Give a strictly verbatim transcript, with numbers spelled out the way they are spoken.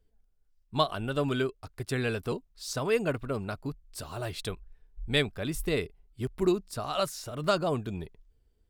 మా అన్నదమ్ములు, అక్కచెల్లెళ్ళతో సమయం గడపడం నాకు చాలా ఇష్టం. మేం కలిస్తే ఎప్పుడూ చాలా సరదాగా ఉంటుంది.